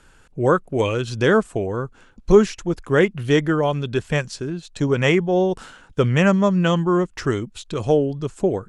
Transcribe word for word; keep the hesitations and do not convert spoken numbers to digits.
Work was, therefore, pushed with great vigor on the defenses to enable the minimum number of troops to hold the fort.